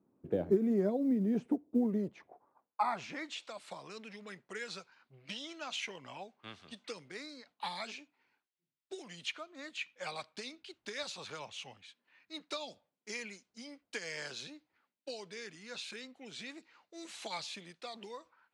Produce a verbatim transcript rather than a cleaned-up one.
Ele é um ministro político. A gente está falando de uma empresa binacional uhum. que também age politicamente. Ela tem que ter essas relações. Então, ele, em tese, poderia ser, inclusive, um facilitador